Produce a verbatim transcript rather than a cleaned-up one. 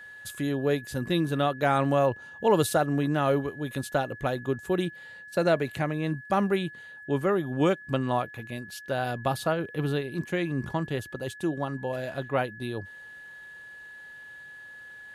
few weeks and things are not going well, all of a sudden we know we can start to play good footy. So they'll be coming in. Bunbury were very workmanlike against uh, Busso. It was an intriguing contest, but they still won by a great deal.